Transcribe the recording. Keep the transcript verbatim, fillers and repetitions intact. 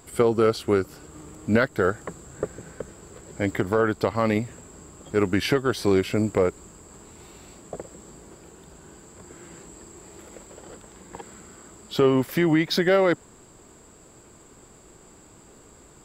fill this with nectar and convert it to honey. It'll be sugar solution, but so a few weeks ago I